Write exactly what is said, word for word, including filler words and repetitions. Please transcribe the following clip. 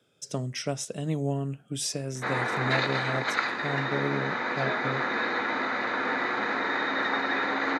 Don't trust anyone who says they've never had hamburger helper.